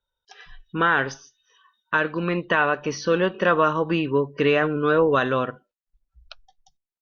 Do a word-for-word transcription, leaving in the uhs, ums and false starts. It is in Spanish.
Marx argumentaba que sólo el trabajo vivo crea un nuevo valor.